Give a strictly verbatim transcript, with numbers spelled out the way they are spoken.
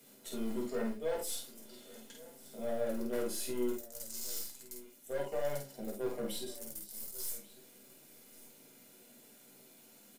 to different belts. Uh, you notice here Velcro and the Velcro system.